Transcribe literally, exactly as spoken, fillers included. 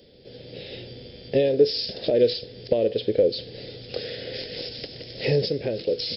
And this, I just bought it just because. And some pamphlets.